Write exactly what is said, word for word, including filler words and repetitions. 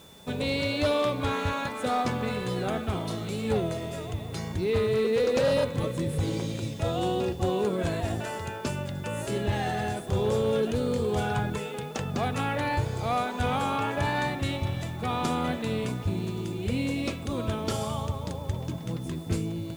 Ni yóò máa tọ́ mi lọ́nà yìí o, mo ti fi gbogbo rẹ̀ sílẹ̀ f'Olúwa mi. Ọ̀nà rẹ̀, ọ̀nà rẹ̀ nìkan ni kì í kùnà. Mo ti fi